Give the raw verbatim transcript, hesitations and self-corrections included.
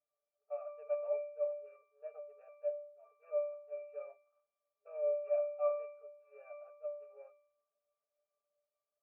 uh, the anode uh, with negative effect on zero potential. So yeah, uh, that could be uh, something worth